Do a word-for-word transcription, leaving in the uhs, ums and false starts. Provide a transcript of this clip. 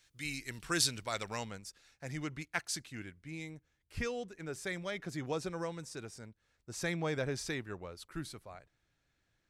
be imprisoned by the Romans, and he would be executed, being killed in the same way, because he wasn't a Roman citizen, the same way that his Savior was, crucified.